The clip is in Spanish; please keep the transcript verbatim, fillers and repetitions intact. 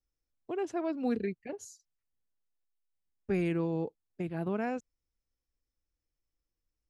Unas aguas muy ricas, pero pegadoras